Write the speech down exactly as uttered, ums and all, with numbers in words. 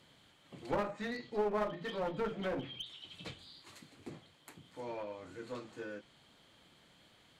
Voici où on va habiter pendant deux semaines. Oh, je donne